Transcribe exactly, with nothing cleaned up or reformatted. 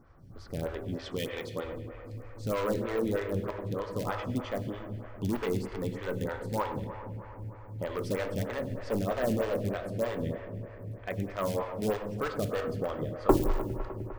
It's kind of like you switch and swing. So right here we already have a couple kills, so I should be checking blue base to make sure that they aren't exploring it. Okay, it looks like I'm checking it. So now that I know that they're not exploring it, I can tell, well, first off, they haven't spawned yet. So